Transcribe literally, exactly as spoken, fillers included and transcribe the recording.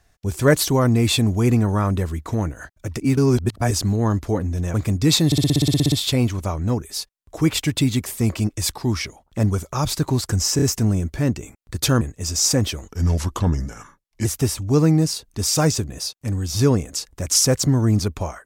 With threats to our nation waiting around every corner, a little bit is more important than ever. When conditions change without notice, quick strategic thinking is crucial. And with obstacles consistently impending, determination is essential in overcoming them. It's this willingness, decisiveness, and resilience that sets Marines apart.